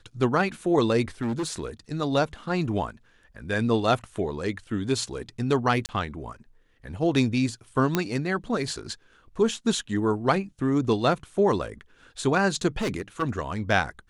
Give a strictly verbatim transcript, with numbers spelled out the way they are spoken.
the right foreleg through the slit in the left hind one, and then the left foreleg through the slit in the right hind one. And holding these firmly in their places, push the skewer right through the left foreleg so as to peg it from drawing back.